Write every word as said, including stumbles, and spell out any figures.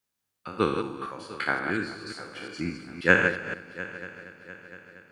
Although cost of carriers such as these